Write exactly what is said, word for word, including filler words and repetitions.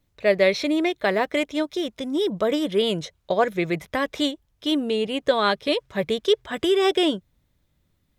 प्रदर्शनी में कलाकृतियों की इतनी बड़ी रेंज और विविधता थी कि मेरी तो आँखें फटी की फटी रह गईं।